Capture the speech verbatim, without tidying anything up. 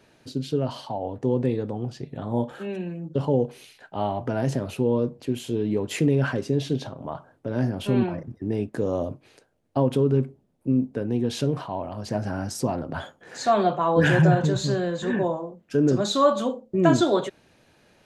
是吃了好多那个东西，然后嗯之后啊、呃本来想说就是有去那个海鲜市场嘛，本来想说买嗯，那个澳洲的嗯的那个生蚝，然后想想还算了吧，算了吧，我觉得就是如果真的，怎么说，如但嗯是我觉得。